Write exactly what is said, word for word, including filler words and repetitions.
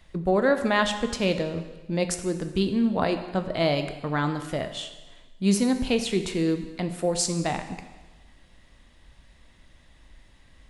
A border of mashed potato mixed with the beaten white of egg around the fish, using a pastry tube and forcing bag.